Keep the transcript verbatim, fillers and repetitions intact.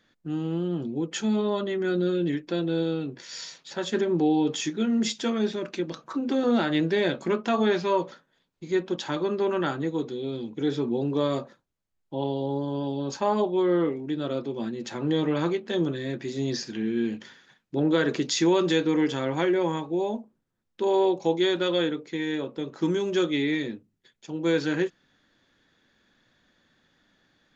음, 오천이면은 일단은 사실은 뭐 지금 시점에서 이렇게 막 큰 돈은 아닌데 그렇다고 해서 이게 또 작은 돈은 아니거든. 그래서 뭔가 어, 사업을 우리나라도 많이 장려를 하기 때문에 비즈니스를 뭔가 이렇게 지원 제도를 잘 활용하고 또 거기에다가 이렇게 어떤 금융적인 정부에서